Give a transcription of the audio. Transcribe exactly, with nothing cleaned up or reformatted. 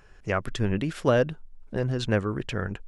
The opportunity fled and has never returned.